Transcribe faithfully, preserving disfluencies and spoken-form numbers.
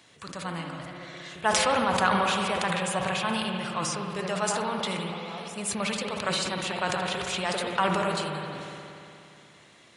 Platforma ta umożliwia także zapraszanie innych osób, by do Was dołączyli, więc możecie poprosić na przykład Waszych przyjaciół albo rodzinę.